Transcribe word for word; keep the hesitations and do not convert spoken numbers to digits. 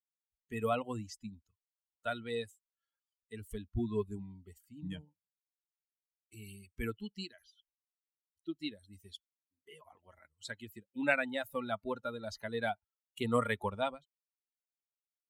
pero algo distinto. Tal vez el felpudo de un vecino, eh, pero tú tiras, tú tiras, dices, veo algo raro. O sea, quiero decir, un arañazo en la puerta de la escalera que no recordabas.